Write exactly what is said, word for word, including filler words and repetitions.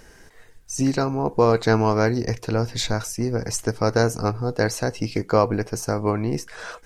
زیرا ما با جمعآوری اطلاعات شخصی و استفاده از آنها در سطحی که قابل تصور نیست